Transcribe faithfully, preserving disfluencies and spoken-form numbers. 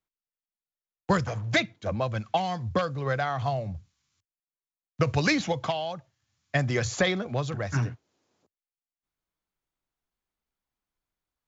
were the victim of an armed burglar at our home. The police were called and the assailant was arrested.